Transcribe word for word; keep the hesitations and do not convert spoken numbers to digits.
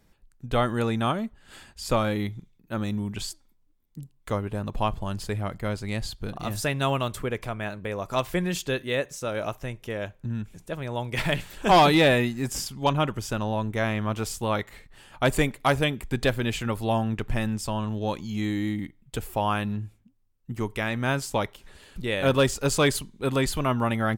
Don't really know. So, I mean, we'll just go down the pipeline, see how it goes, I guess. But I've yeah. seen no one on Twitter come out and be like, I've finished it yet. So I think uh, mm. it's definitely a long game. Oh, yeah, it's one hundred percent a long game. I just like, I think, I think the definition of long depends on what you define your game as. Like, yeah, at least, at least, at least when I'm running around